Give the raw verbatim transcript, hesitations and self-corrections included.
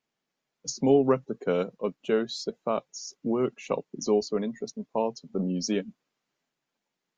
A small replica of Josafat's workshop is also an interesting part of the museum.